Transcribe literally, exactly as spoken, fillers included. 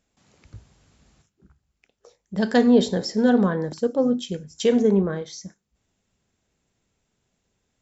Да, конечно, все нормально, все получилось. Чем занимаешься?